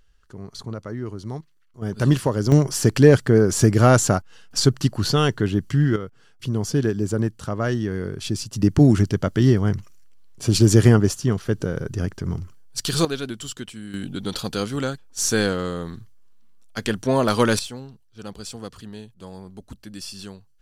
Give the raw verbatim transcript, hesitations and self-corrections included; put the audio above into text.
ce qu'on n'a pas eu heureusement. Ouais, tu as mille fois raison. C'est clair que c'est grâce à ce petit coussin que j'ai pu euh, financer les, les années de travail euh, chez City Depot où je n'étais pas payé. Ouais. C'est, je les ai réinvestis en fait euh, directement. Ce qui ressort déjà de tout ce que tu, de notre interview là, c'est euh, à quel point la relation, j'ai l'impression, va primer dans beaucoup de tes décisions.